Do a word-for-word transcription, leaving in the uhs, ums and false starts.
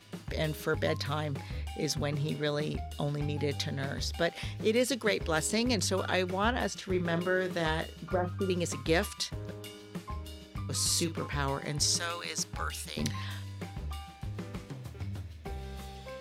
And for bedtime is when he really only needed to nurse. But it is a great blessing. And so I want us to remember that breastfeeding is a gift, a superpower, and so is birthing.